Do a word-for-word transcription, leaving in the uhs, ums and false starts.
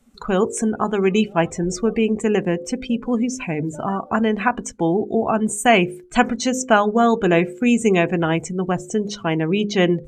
Quilts and other relief items were being delivered to people whose homes are uninhabitable or unsafe. Temperatures fell well below freezing overnight in the Western China region.